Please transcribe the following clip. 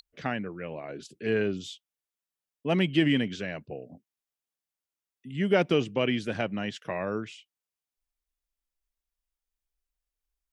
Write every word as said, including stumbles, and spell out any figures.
kind of realized is, let me give you an example. You got those buddies that have nice cars.